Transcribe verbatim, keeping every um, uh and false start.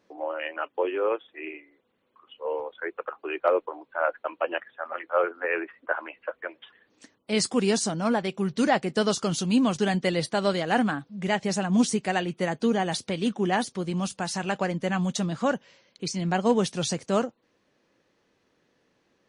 como en apoyos, y incluso se ha visto perjudicado por muchas campañas que se han realizado desde distintas administraciones. Es curioso, ¿no?, la de cultura que todos consumimos durante el estado de alarma. Gracias a la música, la literatura, las películas, pudimos pasar la cuarentena mucho mejor. Y sin embargo, vuestro sector...